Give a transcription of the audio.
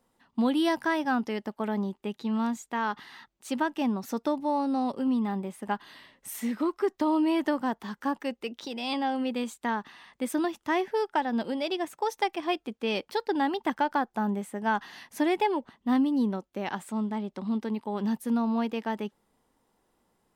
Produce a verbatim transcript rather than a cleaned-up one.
守谷海岸というところに行ってきました。千葉県の外房の海なんですが、すごく透明度が高くて綺麗な海でした。でその日台風からのうねりが少しだけ入ってて、ちょっと波高かったんですが、それでも波に乗って遊んだりと、本当にこう夏の思い出ができ